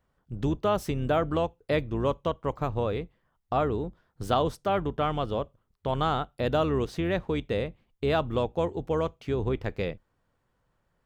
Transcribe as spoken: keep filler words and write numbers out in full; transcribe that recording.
দুটা cinder block এক দূৰত্বত ৰখা হয় আৰু জাউষ্টাৰ দুটাৰ মাজত টনা এডাল ৰছীৰে সৈতে এয়া ব্লকৰ ওপৰত থিয় হৈ থাকে।